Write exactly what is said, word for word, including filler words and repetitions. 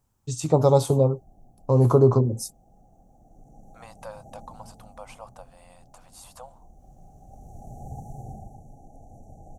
Logistique internationale en école de commerce. Mais t'as, t'as commencé ton bachelor, t'avais, t'avais dix-huit ans?